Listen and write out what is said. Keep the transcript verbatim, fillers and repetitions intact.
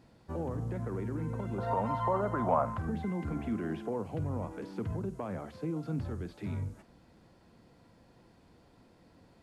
Or decorator and cordless phones for everyone. Personal computers for home or office, supported by our sales and service team.